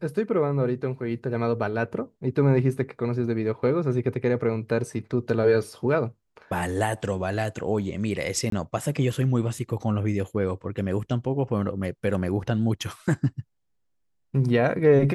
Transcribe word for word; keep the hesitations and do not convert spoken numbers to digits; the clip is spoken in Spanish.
Estoy probando ahorita un jueguito llamado Balatro y tú me dijiste que conoces de videojuegos, así que te quería preguntar si tú te lo habías jugado. Balatro, Balatro. Oye, mira, ese no. Pasa que yo soy muy básico con los videojuegos porque me gustan poco, pero me, pero me gustan mucho. ¿Ya? ¿Qué, qué